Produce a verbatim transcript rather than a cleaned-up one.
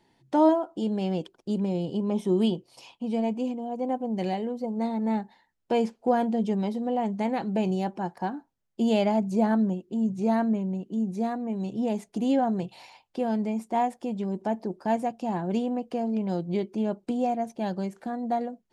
todo y me, met- y me, y me subí. Y yo les dije, no vayan a prender las luces, nada, nada. Pues cuando yo me sumo a la ventana, venía para acá y era llame y llámeme y llámeme y escríbame que dónde estás, que yo voy para tu casa, que abrime, que si no yo tiro piedras, que hago escándalo.